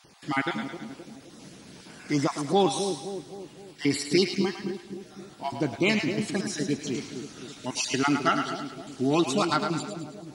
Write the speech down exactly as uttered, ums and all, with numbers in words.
madam, is of course a statement of the then Defence Secretary of Sri Lanka, who also happens